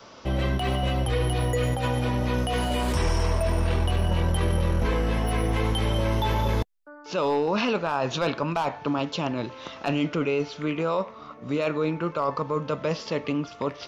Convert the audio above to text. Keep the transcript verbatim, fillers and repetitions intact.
So hello guys, welcome back to my channel, and in today's video we are going to talk about the best settings for